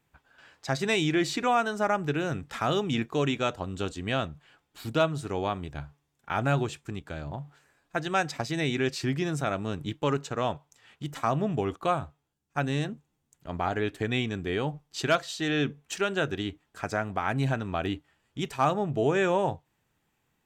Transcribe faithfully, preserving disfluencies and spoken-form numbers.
자신의 일을 싫어하는 사람들은 다음 일거리가 던져지면 부담스러워합니다. 안 하고 싶으니까요. 하지만 자신의 일을 즐기는 사람은 입버릇처럼 이 다음은 뭘까? 하는 말을 되뇌이는데요. 지락실 출연자들이 가장 많이 하는 말이 이 다음은 뭐예요?